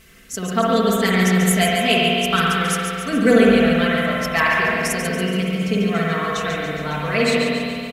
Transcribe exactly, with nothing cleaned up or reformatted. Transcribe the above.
So a couple of the centers have said, hey, sponsors, we really need our minor folks back here so that we can continue our knowledge sharing and collaboration.